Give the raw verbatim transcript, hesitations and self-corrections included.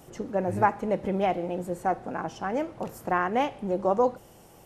ću ga nazvati neprimjerenim za sad ponašanjem, od strane njegovog